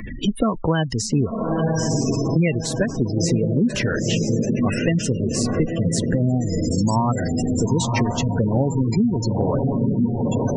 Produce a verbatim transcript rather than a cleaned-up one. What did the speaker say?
He felt glad to see it. He had expected to see a new church, offensively spick and span and modern, for this church had been old when he was a boy.